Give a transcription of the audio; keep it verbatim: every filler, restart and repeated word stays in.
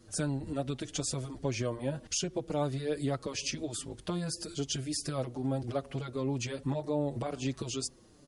cen na dotychczasowym poziomie przy poprawie jakości usług. To jest rzeczywisty argument, dla którego ludzie mogą bardziej korzystać